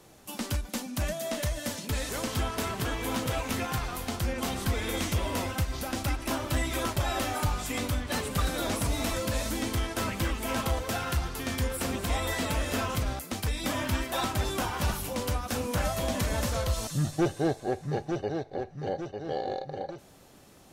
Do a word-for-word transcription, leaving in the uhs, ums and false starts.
Ha ha ha ha ha ha ha ha ha.